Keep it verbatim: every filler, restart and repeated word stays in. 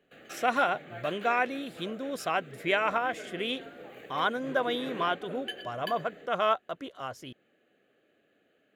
सः बङ्गालीहिन्दूसाध्व्याः श्री आनन्दमयीमातुः परमभक्तः अपि आसीत्।